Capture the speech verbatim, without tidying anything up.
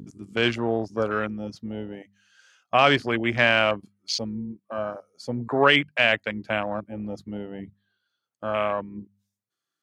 is the visuals that are in this movie. Obviously, we have some uh, some great acting talent in this movie. Um,